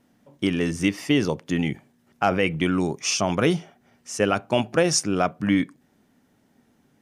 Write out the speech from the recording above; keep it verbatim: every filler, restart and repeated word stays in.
et les effets obtenus. Avec de l'eau chambrée, c'est la compresse la plus